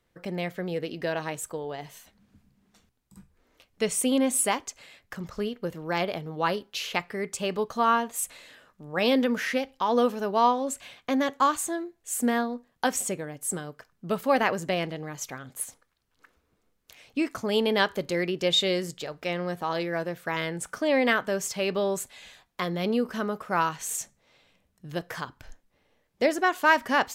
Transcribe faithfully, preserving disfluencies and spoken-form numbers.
in there from you that you go to high school with. The scene is set, complete with red and white checkered tablecloths, random shit all over the walls, and that awesome smell of cigarette smoke before that was banned in restaurants. You're cleaning up the dirty dishes, joking with all your other friends, clearing out those tables, and then you come across the cup. There's about five cups